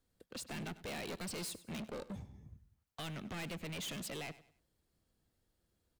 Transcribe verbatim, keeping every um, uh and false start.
stand-upia, joka siis niin kuin, on by definition sille